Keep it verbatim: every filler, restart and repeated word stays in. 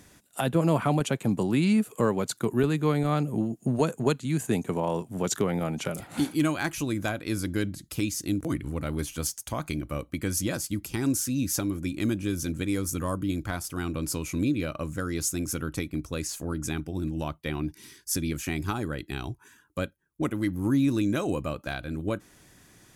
I don't know how much I can believe or what's go- really going on. What what do you think of all of what's going on in China? You know, actually, that is a good case in point of what I was just talking about. Because, yes, you can see some of the images and videos that are being passed around on social media of various things that are taking place, for example, in the lockdown city of Shanghai right now. But what do we really know about that? And what